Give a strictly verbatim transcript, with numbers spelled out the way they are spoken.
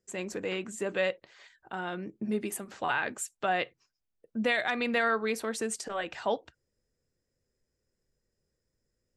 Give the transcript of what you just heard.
things where they exhibit um, maybe some flags, but there, I mean, there are resources to like help